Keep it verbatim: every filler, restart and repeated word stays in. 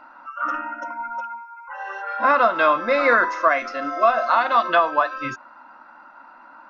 I don't know, Mayor Triton, what? I don't know what he's...